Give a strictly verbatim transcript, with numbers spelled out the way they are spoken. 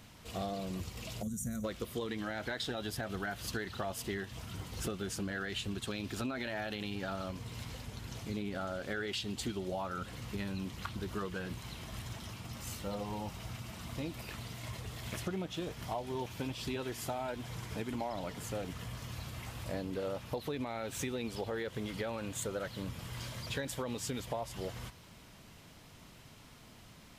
Um, I'll just have like the floating raft. Actually, I'll just have the raft straight across here, so there's some aeration between, because I'm not going to add any um, any uh, aeration to the water in the grow bed. So I think that's pretty much it. I will finish the other side maybe tomorrow, like I said, and uh, hopefully my seedlings will hurry up and get going so that I can transfer them as soon as possible.